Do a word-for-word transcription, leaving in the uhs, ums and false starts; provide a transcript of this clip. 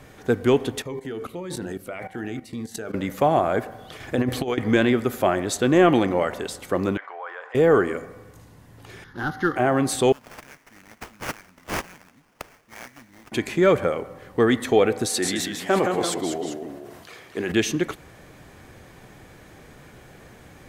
that built the Tokyo cloisonné factory in eighteen seventy-five and employed many of the finest enameling artists from the Nagoya area. After Aaron sold to Kyoto, where he taught at the city's chemical school. In addition to